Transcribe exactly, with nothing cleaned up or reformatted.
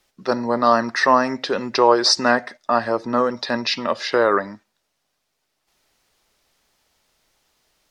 Then when I am trying to enjoy a snack, I have no intention of sharing.